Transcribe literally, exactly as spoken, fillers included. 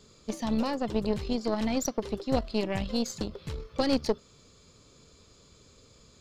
Sambaza video hizo wanaweza kufikiwa kirahisi, kwani